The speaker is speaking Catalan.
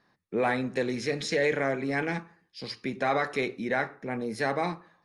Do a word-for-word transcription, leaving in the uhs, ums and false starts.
La intel·ligència israeliana sospitava que Iraq planejava